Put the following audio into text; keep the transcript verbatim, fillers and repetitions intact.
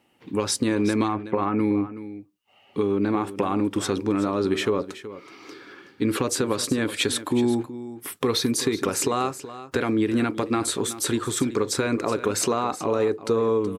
vlastně nemá v plánu, nemá v plánu tu sazbu nadále zvyšovat. Inflace vlastně v Česku v prosinci klesla, teda mírně na patnáct celá osm procenta, ale klesla, ale je to